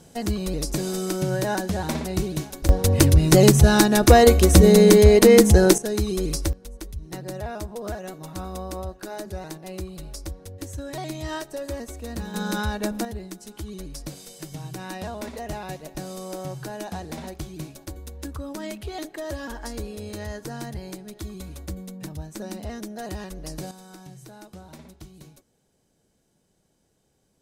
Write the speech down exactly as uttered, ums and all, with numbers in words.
Zai sa na barki sai dai sosai daga rabuwar mahauka zanai. Soyayya ta gaske na da farin ciki, ba na yaudara da ɗaukar alhaki. Komai kin kara ai ya zane miki, da ban san 'yan garan da za